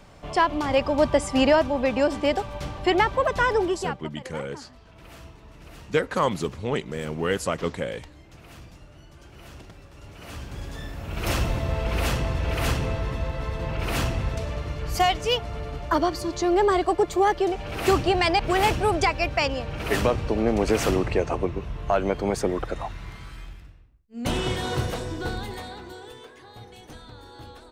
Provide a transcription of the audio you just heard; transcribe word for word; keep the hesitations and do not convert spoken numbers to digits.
आप मारे को वो तस्वीरें और वो वीडियोस दे दो, फिर मैं आपको बता दूंगी कि आपको because there comes a point, man, where it's like, okay, sir जी, अब आप सोच रहे होंगे मारे को कुछ हुआ क्यों नहीं, क्योंकि मैंने बुलेट प्रूफ जैकेट पहनी है। एक बार तुमने मुझे सलूट किया था बुलबुल, आज मैं तुम्हें सलूट कर रहा हूँ।